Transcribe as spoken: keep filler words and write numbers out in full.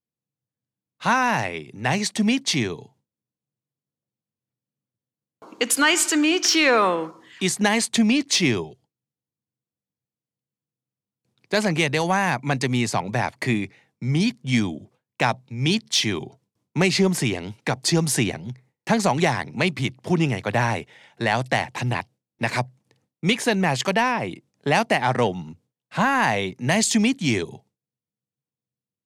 Hi, nice to meet you. It's nice to meet you. It's nice to meet you. จะสังเกตได้ว่ามันจะมีสองแบบคือ meet you กับ meet you ไม่เชื่อมเสียงกับเชื่อมเสียงทั้งสองอย่างไม่ผิดพูดยังไงก็ได้แล้วแต่ถนัดนะครับ mix and match ก็ได้แล้วแต่อารมณ์ Hi, nice to meet you.